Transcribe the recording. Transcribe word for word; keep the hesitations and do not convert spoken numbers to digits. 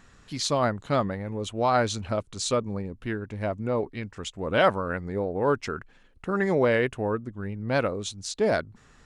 He saw him coming and was wise enough to suddenly appear to have no interest whatever in the Old Orchard, turning away toward the Green Meadows instead.